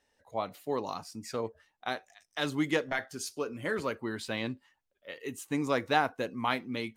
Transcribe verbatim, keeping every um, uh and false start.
quad four loss. And so uh, as we get back to splitting hairs, like we were saying, it's things like that that might make